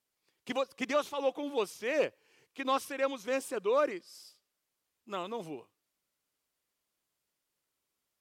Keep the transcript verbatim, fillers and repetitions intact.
Que, vo, que Deus falou com você que nós seremos vencedores. Não, eu não vou.